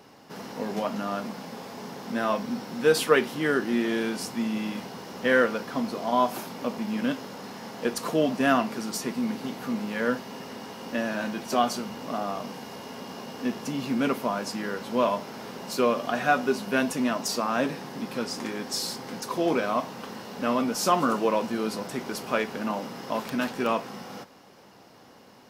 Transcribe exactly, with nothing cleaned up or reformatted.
or whatnot. Now this right here is the air that comes off of the unit. It's cooled down because it's taking the heat from the air, and it's also um, it dehumidifies the air as well. So I have this venting outside because it's it's cold out. Now in the summer what I'll do is I'll take this pipe and I'll, I'll connect it up